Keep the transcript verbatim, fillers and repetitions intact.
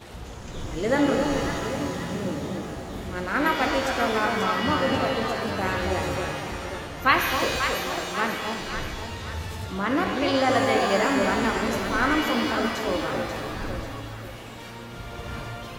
తల్లిదండ్రులు మా నాన్న పట్టించుకోవాలి, మా అమ్మ కూడా పట్టించుకుంటాను. ఫస్ట్ వన్ మన పిల్లల దగ్గర మనం స్థానం సంపాదించుకోవాలి.